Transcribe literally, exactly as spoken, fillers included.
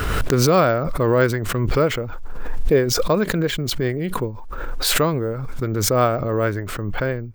Desire arising from pleasure is, other conditions being equal, stronger than desire arising from pain.